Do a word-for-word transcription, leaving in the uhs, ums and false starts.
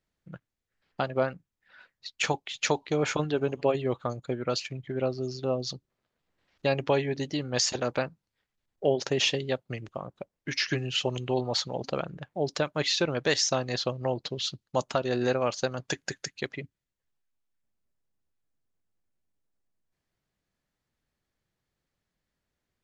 Hani ben çok çok yavaş olunca beni bayıyor kanka biraz. Çünkü biraz hızlı lazım. Yani bayıyor dediğim mesela ben oltaya şey yapmayayım kanka. Üç günün sonunda olmasın olta bende. Olta yapmak istiyorum ya beş saniye sonra olta olsun. Materyalleri varsa hemen tık tık tık yapayım.